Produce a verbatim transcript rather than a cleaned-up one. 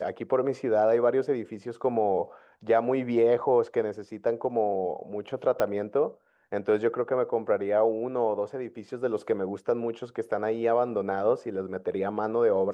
aquí por mi ciudad hay varios edificios como ya muy viejos que necesitan como mucho tratamiento. Entonces yo creo que me compraría uno o dos edificios de los que me gustan muchos que están ahí abandonados y les metería mano de obra